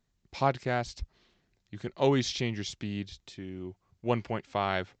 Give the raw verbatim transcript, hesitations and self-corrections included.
podcast. You can always change your speed to one point five